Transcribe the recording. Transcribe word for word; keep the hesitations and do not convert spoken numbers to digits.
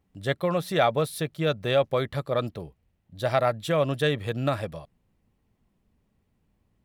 ଯେକୌଣସି ଆବଶ୍ୟକୀୟ ଦେୟ ପଇଠ କରନ୍ତୁ ଯାହା ରାଜ୍ୟ ଅନୁଯାୟୀ ଭିନ୍ନ ହେବ ।